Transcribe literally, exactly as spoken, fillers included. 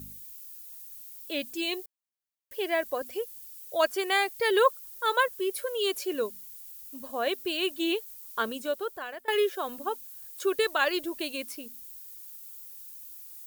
ATM ফেরার পথে অচেনা একটা লোক আমার পিছু নিয়েছিল। ভয় পেয়ে গিয়ে আমি যত তাড়াতাড়ি সম্ভব ছুটে বাড়ি ঢুকে গেছি।